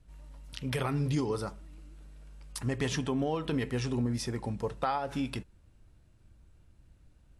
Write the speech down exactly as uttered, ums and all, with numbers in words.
grandiosa. Mi è piaciuto molto, mi è piaciuto come vi siete comportati, che